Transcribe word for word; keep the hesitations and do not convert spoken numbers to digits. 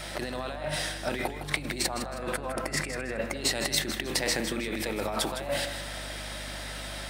देने वाला है। रिकॉर्ड की भी शानदार दो सौ अड़तीस की एवरेज रहती है, सैंतीस फिफ्टी और छः सेंचुरी अभी तक लगा चुका है।